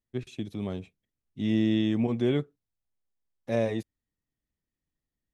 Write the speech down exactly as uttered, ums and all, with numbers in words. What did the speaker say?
divertido e tudo mais. E o modelo é isso